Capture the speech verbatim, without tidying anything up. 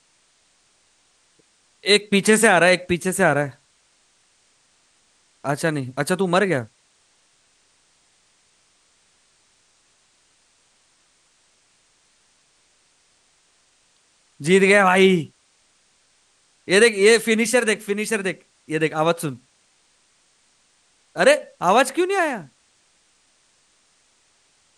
एक पीछे से आ रहा है, एक पीछे से आ रहा है। अच्छा नहीं, अच्छा तू मर गया। जीत गया भाई। ये देख, ये फिनिशर देख, फिनिशर देख। ये देख, आवाज सुन। अरे, आवाज क्यों नहीं आया?